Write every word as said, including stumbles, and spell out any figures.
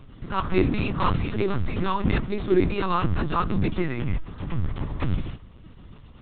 आखिर में काफी सेवक गांव में अपनी सुरीली आवाज का जादू बिखेरेंगे।